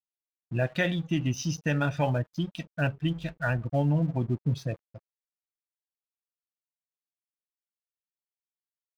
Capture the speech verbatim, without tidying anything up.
La qualité des systèmes informatiques implique un grand nombre de concepts.